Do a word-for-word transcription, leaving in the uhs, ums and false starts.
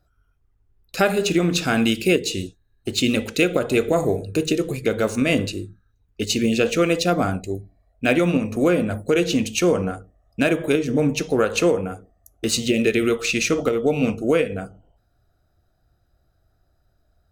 Tariho ekiri omu kihandiiko eki ekiine kuteekwateekwaho nk'ekirikuhiga gavumenti, ekibinja kyona eky'abantu nari omuntu weena kukora ekintu kyona nari kwejuma omu kikorwa kyona ekigendereirwe kushiisha obugabe bw'omuntu weena